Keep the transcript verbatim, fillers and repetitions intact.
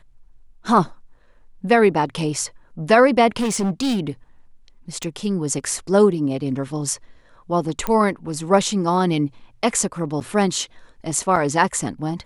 Huh. Very bad case. Very bad case indeed. Mister King was exploding at intervals, while the torrent was rushing on in execrable French as far as accent went.